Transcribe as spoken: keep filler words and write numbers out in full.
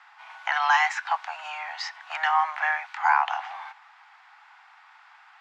in the last couple of years. You know, I'm very proud of them.